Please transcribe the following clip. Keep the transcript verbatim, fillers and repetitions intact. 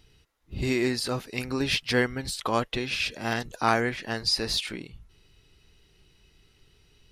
He is of English, German, Scottish and Irish ancestry.